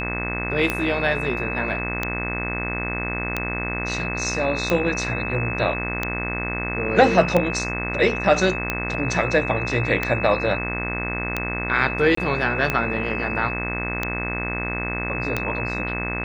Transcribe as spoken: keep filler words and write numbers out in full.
所以是用在自己身上的。销售会常用到。那他通，诶，他是通常在房间可以看到的。啊，对，通常在房间可以看到。房间有什么东西？